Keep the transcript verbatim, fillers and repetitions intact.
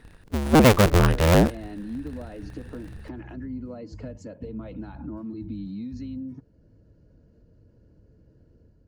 Very good idea. And utilize different kind of underutilized cuts that they might not normally be using.